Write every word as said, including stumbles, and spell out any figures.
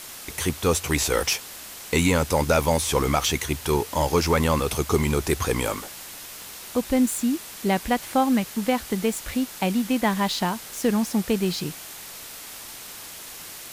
Cryptost Research. Ayez un temps d'avance sur le marché crypto en rejoignant notre communauté premium. OpenSea, la plateforme est ouverte d'esprit à l'idée d'un rachat, selon son P D G.